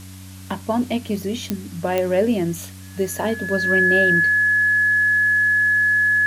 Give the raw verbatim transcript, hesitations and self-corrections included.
Upon acquisition by Reliance, the site was renamed.